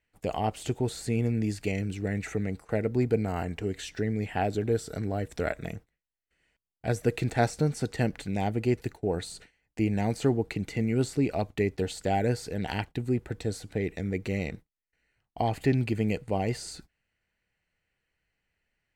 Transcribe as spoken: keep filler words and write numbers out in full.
The obstacles seen in these games range from incredibly benign to extremely hazardous and life-threatening. As the contestants attempt to navigate the course, the announcer will continuously update their status and actively participate in the game, often giving advice